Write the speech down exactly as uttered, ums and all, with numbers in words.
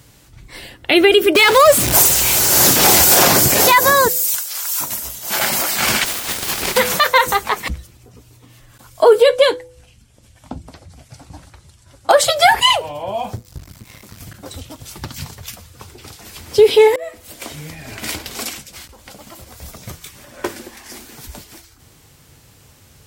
Are you ready for Devils? Devils! Oh, Duk Duk! Oh, she's duking! Aww. Do you hear her? Yeah.